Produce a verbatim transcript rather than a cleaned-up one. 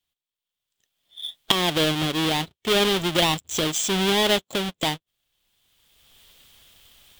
Ave Maria, piena di grazia, il Signore è con te.